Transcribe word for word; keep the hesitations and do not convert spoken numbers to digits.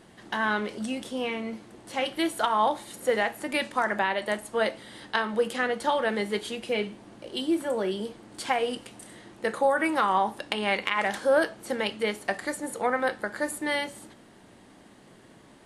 Um, you can take this off, so that's the good part about it. That's what um, we kind of told them, is that you could easily take the cording off and add a hook to make this a Christmas ornament for Christmas.